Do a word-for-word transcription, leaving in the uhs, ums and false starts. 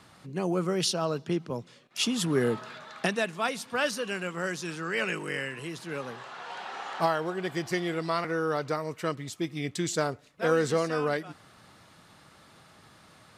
No, we're very solid people. She's weird. And that vice president of hers is really weird. He's really... All right, we're going to continue to monitor uh, Donald Trump. He's speaking in Tucson, Arizona right now.